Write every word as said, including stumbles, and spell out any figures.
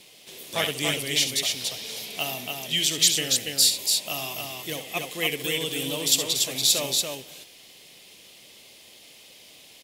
part of the innovation cycle. Um, um, user experience, um, um, you know, upgradability and those sorts of things. So.